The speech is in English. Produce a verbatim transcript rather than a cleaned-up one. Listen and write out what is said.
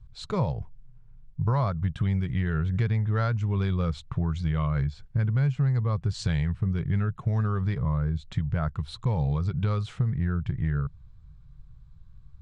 Skull. Broad between the ears, getting gradually less towards the eyes, and measuring about the same from the inner corner of the eyes to back of skull as it does from ear to ear.